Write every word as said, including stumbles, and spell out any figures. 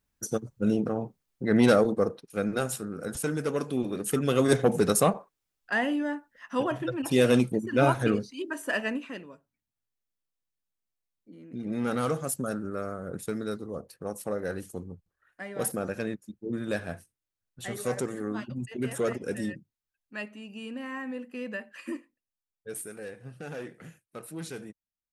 اسمها حنين، اه جميلة أوي برضه، غناها في ال- الفيلم ده برضه، فيلم غاوي الحب ده صح؟ ايوه، هو الفيلم في نفسه أغاني تحس ان كلها هو حلوة. كليشيه بس اغانيه حلوه يعني. م- أنا هروح أسمع ال- الفيلم ده دلوقتي، هروح أتفرج عليه كله ايوه وأسمع اسمع. الأغاني دي كلها عشان ايوه خاطر اسمع الاغنيه اللي نفتكر هي فؤاد بتاعت القديم. ما تيجي نعمل كده. يا سلام. أيوه، فرفوشة دي.